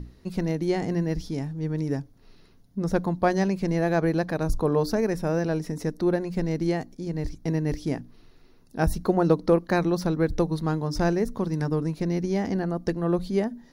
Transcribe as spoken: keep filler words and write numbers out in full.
Ingeniería en Energía. Bienvenida. Nos acompaña la ingeniera Gabriela Carrasco Loza, egresada de la licenciatura en Ingeniería y Ener- en Energía, así como el doctor Carlos Alberto Guzmán González, coordinador de Ingeniería en Nanotecnología